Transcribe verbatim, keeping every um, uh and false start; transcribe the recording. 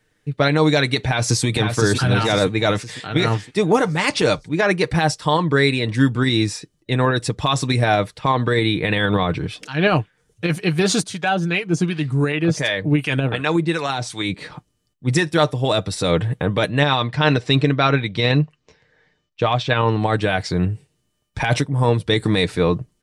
But I know we got to get past this weekend past first. And we got to, we got to, dude, what a matchup. We got to get past Tom Brady and Drew Brees in order to possibly have Tom Brady and Aaron Rodgers. I know. If if this was two thousand eight, this would be the greatest okay. weekend ever. I know we did it last week. We did throughout the whole episode. and But now I'm kind of thinking about it again. Josh Allen, Lamar Jackson, Patrick Mahomes, Baker Mayfield.